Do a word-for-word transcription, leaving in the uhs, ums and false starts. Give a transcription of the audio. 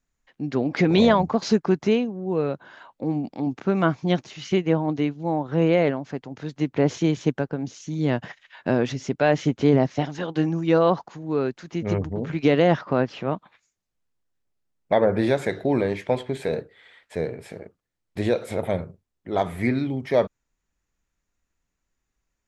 Donc, mais il y a Ouais. encore ce côté où euh, on, on peut maintenir, tu sais, des rendez-vous en réel. En fait, on peut se déplacer. C'est pas comme si, euh, euh, je sais pas, c'était la ferveur de New York où euh, tout était beaucoup Mhm. plus galère, quoi, tu vois. Ah ben déjà, c'est cool, hein. Je pense que c'est, c'est, c'est- déjà, c'est- enfin, la ville où tu